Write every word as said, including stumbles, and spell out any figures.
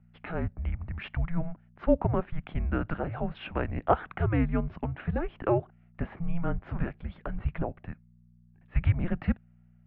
Neben dem Studium, zwei Komma vier Kinder, drei Hausschweine, acht Chamäleons und vielleicht auch, dass niemand so wirklich an sie glaubte. Sie geben ihre Tipps